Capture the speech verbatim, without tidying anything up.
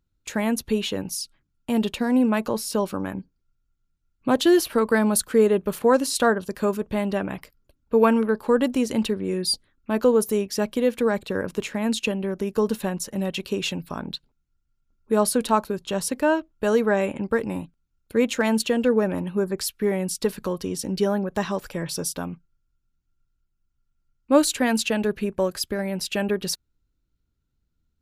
trans patients, and attorney Michael Silverman. Much of this program was created before the start of the COVID pandemic, but when we recorded these interviews, Michael was the executive director of the Transgender Legal Defense and Education Fund. We also talked with Jessica, Billy Ray, and Brittany, three transgender women who have experienced difficulties in dealing with the healthcare system. Most transgender people experience gender dysphoria.